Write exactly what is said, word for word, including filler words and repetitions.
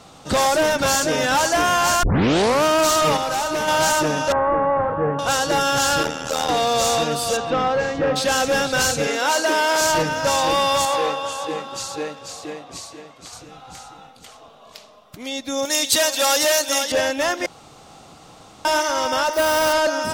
کار منی علم دار علم دار علم دار ستاره شب منی علم دار میدونی که جای دیگه نمی